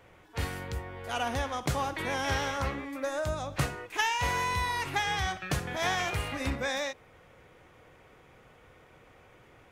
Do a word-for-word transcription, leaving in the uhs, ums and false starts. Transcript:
Gotta have a part-time love. Hey, hey, hey, sweet baby.